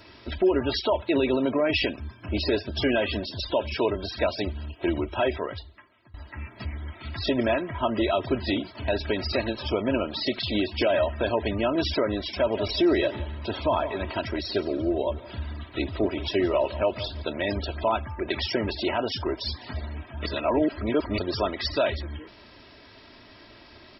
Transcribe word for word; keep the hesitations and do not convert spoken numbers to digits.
border to stop illegal immigration. He says the two nations stopped short of discussing who would pay for it. Sydney man Hamdi Al-Qudsi has been sentenced to a minimum six years jail for helping young Australians travel to Syria to fight in the country's civil war. The forty-two-year-old helped the men to fight with extremist jihadist groups in an Islamic State.